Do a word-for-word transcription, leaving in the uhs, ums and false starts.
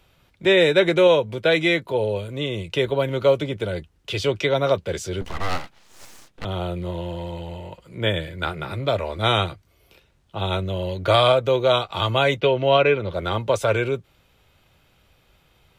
で、だけど、舞台稽古に、稽古場に向かうときってのは、化粧気がなかったりするから、あのー、ねえ、な、なんだろうな。あの、ガードが甘いと思われるのかナンパされる